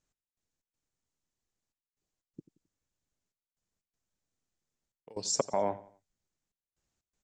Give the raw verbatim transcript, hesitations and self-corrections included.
هو الصراحة اه.